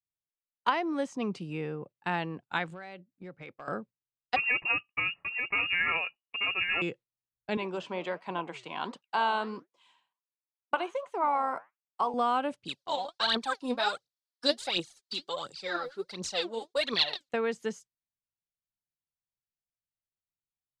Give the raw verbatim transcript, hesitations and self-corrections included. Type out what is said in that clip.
I'm listening to you, and I've read your paper. An English major can understand. Um, but I think there are a lot of people, and I'm talking about good faith people here who can say, well, wait a minute. There was this